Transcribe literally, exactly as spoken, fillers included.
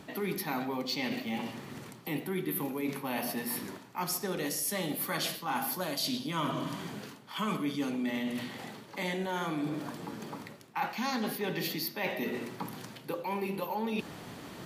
Three-time world champion in three different weight classes. I'm still that same fresh, fly, flashy, young, hungry young man. And um, I kind of feel disrespected. The only, the only